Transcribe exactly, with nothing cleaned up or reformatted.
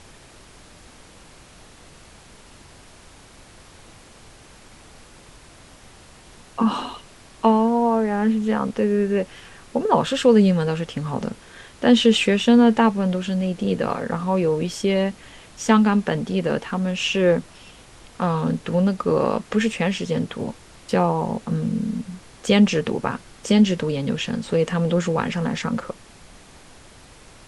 哦哦，原来是这样。对对对，我们老师说的英文倒是挺好的，但是学生呢，大部分都是内地的，然后有一些香港本地的，他们是嗯读那个不是全时间读，叫嗯兼职读吧，兼职读研究生，所以他们都是晚上来上课。